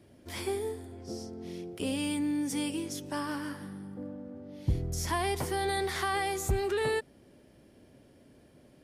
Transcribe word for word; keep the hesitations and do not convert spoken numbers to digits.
Piss gehen Siggis Bar. Zeit für nen heißen Glüh.